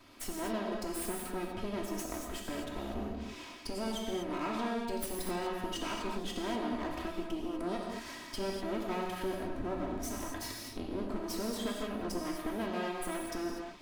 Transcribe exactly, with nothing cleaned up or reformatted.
zusammen mit der Software Pegasus aufgestellt worden. Diese Spionage, die zum Teil von staatlichen Stellen in Auftrag gegeben wird, die hat weltweit für Empörung gesorgt. E U-Kommissionschefin Ursula von der Leyen sagte,